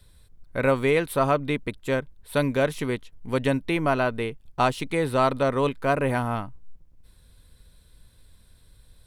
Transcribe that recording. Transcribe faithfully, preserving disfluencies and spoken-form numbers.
ਰਵੇਲ ਸਾਹਬ ਦੀ ਪਿਕਚਰ ਸੰਘਰਸ਼ ਵਿਚ ਵਜੰਤੀਮਾਲਾ ਦੇ ਆਸ਼ਿਕੇ-ਜ਼ਾਰ ਦਾ ਰੋਲ ਕਰ ਰਿਹਾ ਹਾਂ.